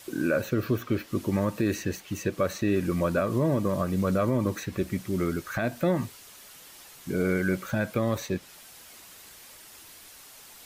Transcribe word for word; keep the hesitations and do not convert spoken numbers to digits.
La seule chose que je peux commenter, c'est ce qui s'est passé le mois d'avant, dans les mois d'avant, donc c'était plutôt le, le printemps. Le, le printemps, c'est